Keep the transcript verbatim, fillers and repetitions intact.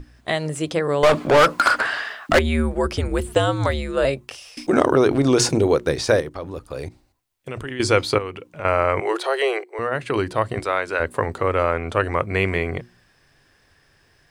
And the Z K Rollup work, are you working with them? Are you like... We're not really... We listen to what they say publicly. In a previous episode, uh, we were talking... We were actually talking to Isaac from Coda and talking about naming.